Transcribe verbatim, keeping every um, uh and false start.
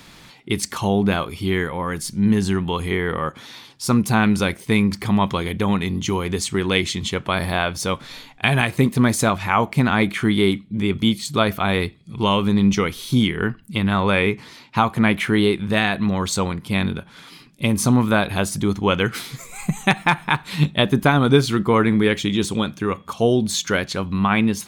it's cold out here, or it's miserable here, or sometimes like things come up like I don't enjoy this relationship I have. So, and I think to myself, how can I create the beach life I love and enjoy here in L A? How can I create that more so in Canada? And some of that has to do with weather. At the time of this recording, we actually just went through a cold stretch of minus